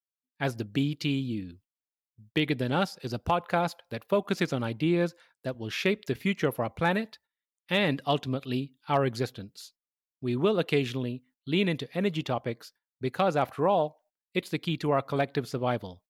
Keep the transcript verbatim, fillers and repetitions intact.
as the B T U. Bigger Than Us is a podcast that focuses on ideas that will shape the future of our planet and ultimately our existence. We will occasionally lean into energy topics because, after all, it's the key to our collective survival.